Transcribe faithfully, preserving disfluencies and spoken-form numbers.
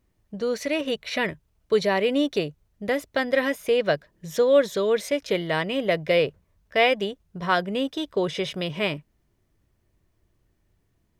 दूसरे ही क्षण, पुजारिनी के, दस पंद्रह सेवक, ज़ोर ज़ोर से चिल्लाने लग गए, क़ैदी, भागने की कोशिश में हैं